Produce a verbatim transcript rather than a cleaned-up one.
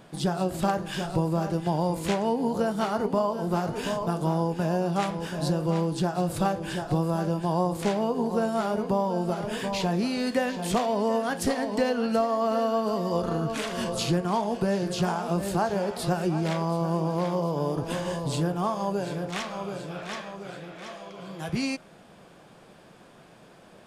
جعفر بود ما فوق هر باور مقام حمزه و جعفر بود ما فوق هر باور شهید طاعت دلدار جناب جعفر طیار جناب نبی